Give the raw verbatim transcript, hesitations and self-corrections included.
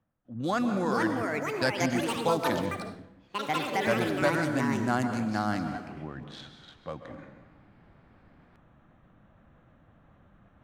One word, One word that can be spoken that is better, that is better than ninety-nine words spoken.